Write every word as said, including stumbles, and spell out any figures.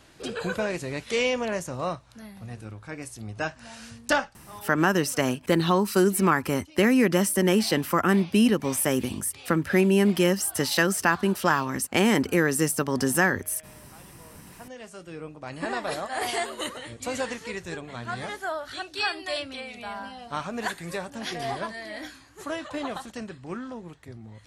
공평하게 저희가 게임을 해서 네. 보내도록 하겠습니다. 자! For Mother's Day, then Whole Foods Market. They're your destination for unbeatable savings. From premium gifts to show-stopping flowers and irresistible desserts. 하늘에서도 이런 거 많이 하나 봐요. 네, 천사들끼리도 이런 거 많이 해요? 하늘에서 핫한 게임입니다. 아, 하늘에서 굉장히 핫한 게임이에요? 네. 프라이팬이 없을 텐데 뭘로 그렇게 뭐